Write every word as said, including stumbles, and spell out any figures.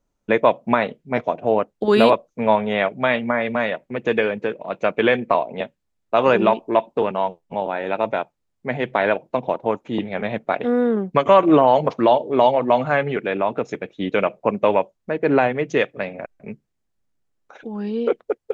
เล็กบอกไม่ไม่ขอโทษอุ๊ยแล้วแบบงอแงไม่ไม่ไม่อะไม่จะเดินจะออกจะไปเล่นต่ออย่างเงี้ยแล้วก็เลยอุ๊ยล็อกล็อกตัวน้องเอาไว้แล้วก็แบบไม่ให้ไปแล้วบอกต้องขอโทษพี่ไม่งั้นไม่ให้ไปอืมมันก็ร้องแบบร้องร้องร้องไห้ไม่หยุดเลยร้องเกือบสิบนาทีจนแบบคนโตแบบไม่เป็นไรไม่เจ็บอะไรอย่างเงี้ยอุ๊ย